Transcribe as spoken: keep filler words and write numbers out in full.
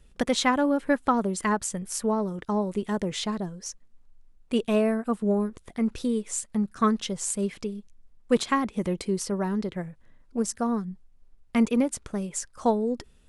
but the shadow of her father's absence swallowed all the other shadows. The air of warmth and peace and conscious safety, which had hitherto surrounded her, was gone, and in its place cold,